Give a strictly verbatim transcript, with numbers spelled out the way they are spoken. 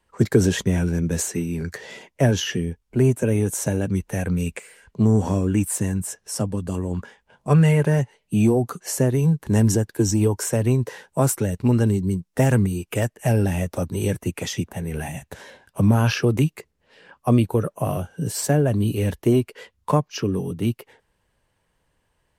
hogy közös nyelven beszéljünk. Első, létrejött szellemi termék, know-how, licenc, szabadalom, amelyre jog szerint, nemzetközi jog szerint azt lehet mondani, hogy mint terméket el lehet adni, értékesíteni lehet. A második, amikor a szellemi érték kapcsolódik